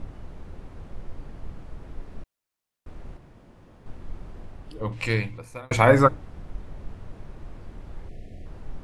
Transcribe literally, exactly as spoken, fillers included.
اوكي، بس انا مش عايزك